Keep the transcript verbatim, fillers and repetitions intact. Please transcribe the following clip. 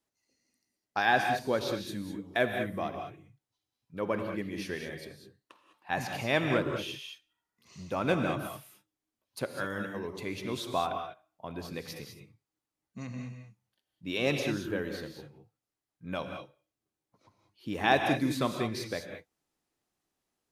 I asked this question to everybody. Nobody can give me a straight answer. Has Cam Reddish done enough to earn a rotational spot on this Knicks team? Mm-hmm. The answer is very simple. No. He had to do something spectacular.